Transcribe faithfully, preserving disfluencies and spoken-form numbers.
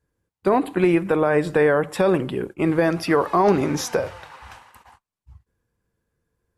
Don't believe the lies they are telling you, invent your own instead.